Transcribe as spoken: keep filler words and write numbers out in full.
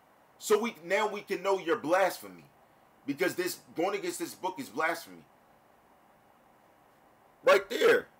So we now we can know your blasphemy. Because this going against this book is blasphemy. Right there.